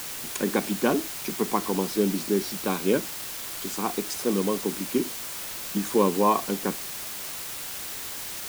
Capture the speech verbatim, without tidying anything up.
un capital. Tu ne peux pas commencer un business si tu n'as rien. Ce sera extrêmement compliqué. Il faut avoir un capital.